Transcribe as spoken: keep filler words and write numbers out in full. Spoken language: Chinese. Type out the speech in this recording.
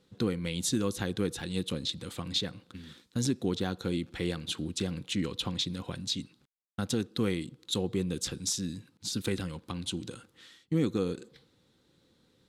对，每一次都猜对产业转型的方向，嗯，但是国家可以培养出这样具有创新的环境，那这对周边的城市是非常有帮助的。因为有个